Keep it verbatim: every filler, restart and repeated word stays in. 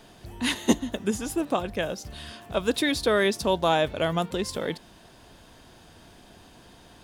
This is the podcast of the true stories told live at our monthly story.